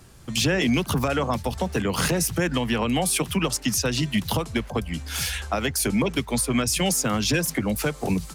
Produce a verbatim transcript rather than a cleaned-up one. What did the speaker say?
Objet, une autre valeur importante est le respect de l'environnement, surtout lorsqu'il s'agit du troc de produits. Avec ce mode de consommation, c'est un geste que l'on fait pour ne